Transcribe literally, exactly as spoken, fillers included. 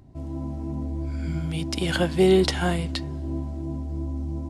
mit ihrer Wildheit,